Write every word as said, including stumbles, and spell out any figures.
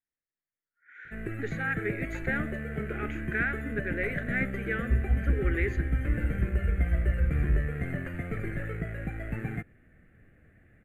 De zaak wie útsteld om de advokaten de gelegenheid te jaan om te oerlizzen.